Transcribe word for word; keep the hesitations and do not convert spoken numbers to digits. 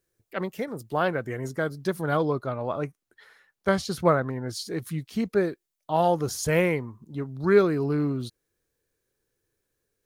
I mean, Kanan's blind at the end. He's got a different outlook on a lot. Like, that's just what I mean. It's if you keep it all the same, you really lose